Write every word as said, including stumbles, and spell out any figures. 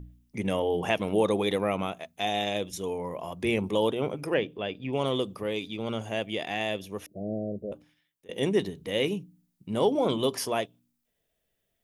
you know, having water weight around my abs or uh, being bloated. uh, Great. Like you want to look great. You want to have your abs refined. But at the end of the day, no one looks like